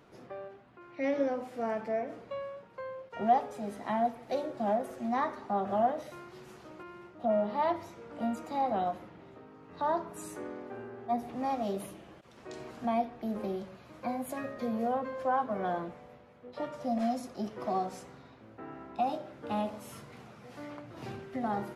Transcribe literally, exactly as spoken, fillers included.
Hello, Father. Rabbits are thinkers, not horrors. Perhaps instead of thoughts, mathematics might be the answer to your problem. Happiness equals eight x plus